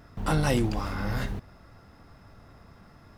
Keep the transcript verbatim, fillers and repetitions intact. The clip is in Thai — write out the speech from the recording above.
อะไรวะ